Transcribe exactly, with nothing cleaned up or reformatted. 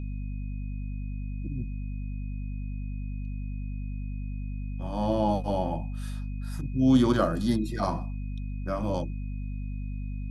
哦，似乎有点儿印象。然后